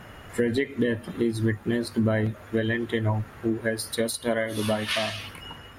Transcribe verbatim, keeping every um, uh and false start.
Tragic death is witnessed by Valentino, who has just arrived by car.